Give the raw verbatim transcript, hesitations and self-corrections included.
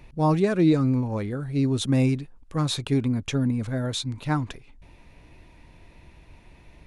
While yet a young lawyer, he was made prosecuting attorney of Harrison County.